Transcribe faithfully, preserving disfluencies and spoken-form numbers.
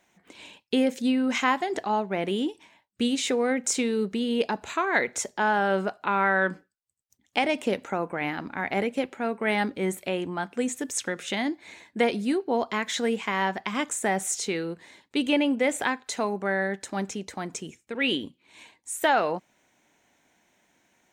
If you haven't already, be sure to be a part of our etiquette program. Our etiquette program is a monthly subscription that you will actually have access to beginning this October twenty twenty-three. So